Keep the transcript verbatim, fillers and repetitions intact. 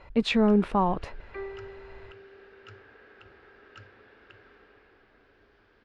It's your own fault.